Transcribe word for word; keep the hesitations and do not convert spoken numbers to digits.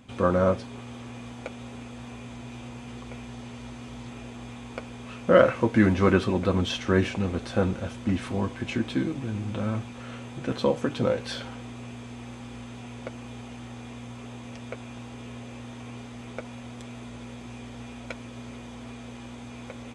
burn out. Alright, hope you enjoyed this little demonstration of a ten F B four picture tube, and uh, that's all for tonight.